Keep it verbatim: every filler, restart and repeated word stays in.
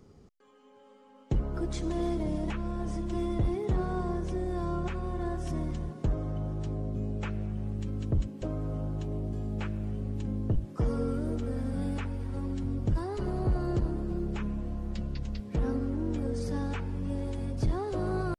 कुछ मेरे राज तेरे राज आवारा से, खो गए हम कहाँ, रंग सा ये जहां।